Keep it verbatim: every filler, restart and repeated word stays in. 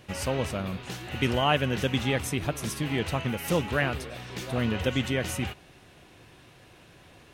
Soul Asylum. He'll be live in the W G X C Hudson studio talking to Phil Grant during the W G X C